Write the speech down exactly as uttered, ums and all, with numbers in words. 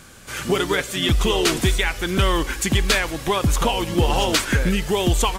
Where the rest of your clothes, they got the nerve to get mad when brothers call you a hoe. Negroes talking